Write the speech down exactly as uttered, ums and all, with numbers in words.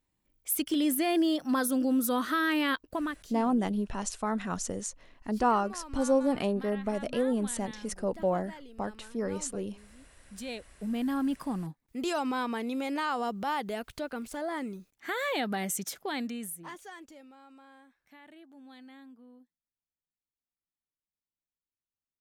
Sikilizeni mazungumzo haya kwa makini. Now and then he passed farmhouses, and dogs, puzzled and angered by the alien scent his coat bore, barked furiously. Je, umenawa mikono? Ndio mama, nimenawa baada ya kutoka msalani. Haya basi, chukua ndizi. Asante mama. Karibu mwanangu.